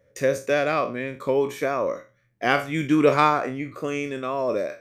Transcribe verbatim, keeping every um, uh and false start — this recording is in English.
Test that out, man. Cold shower. After you do the hot and you clean and all that.